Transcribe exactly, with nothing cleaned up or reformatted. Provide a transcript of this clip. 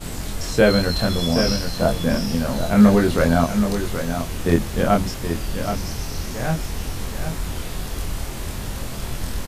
seven or ten to one. Seven or back then, you know. I don't know what it is right now. I don't know what it is right now. It, it I'm, it, it, I'm, yeah.